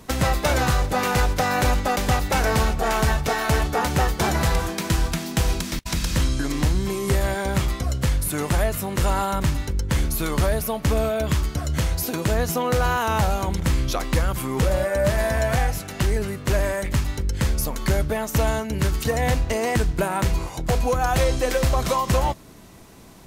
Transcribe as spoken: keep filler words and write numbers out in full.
Le monde meilleur serait sans drame, serait sans peur, serait sans larmes. Chacun ferait ce qu'il lui plaît, sans que personne ne vienne et le blâme. On pourrait arrêter le temps quand on